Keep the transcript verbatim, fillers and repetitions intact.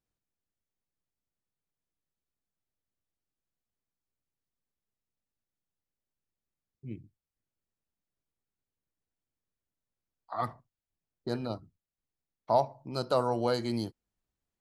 嗯啊，天呐，好，那到时候我也给你